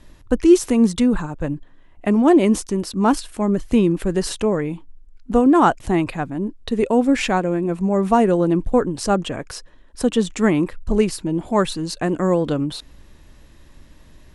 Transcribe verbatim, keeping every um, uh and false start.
But these things do happen, and one instance must form a theme for this story, though not, thank heaven, to the overshadowing of more vital and important subjects, such as drink, policemen, horses, and earldoms.